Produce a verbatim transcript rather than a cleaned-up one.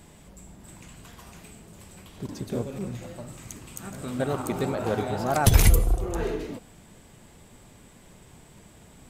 tujuh dua puluh kan lebih tim dua ribu lima ratus.